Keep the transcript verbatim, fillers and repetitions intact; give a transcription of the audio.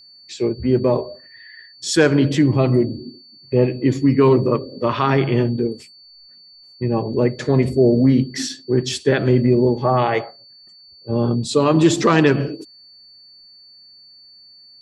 So it'd be about seventy-two hundred that if we go to the, the high end of, you know, like twenty-four weeks, which that may be a little high. Um, so I'm just trying to